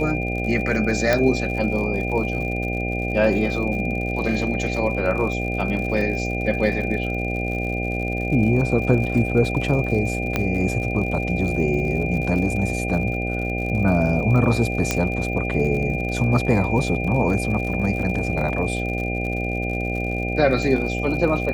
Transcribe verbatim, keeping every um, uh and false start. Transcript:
y pero en vez de aguza el caldo de pollo, ya, y eso potencia mucho el sabor del arroz. También puedes, te puede servir. Y yo he escuchado que, es, que ese tipo de platillos de orientales necesitan una, un arroz especial, pues porque son más pegajosos, ¿no? ¿O es una forma diferente de hacer el arroz? Claro, sí, suelen ser más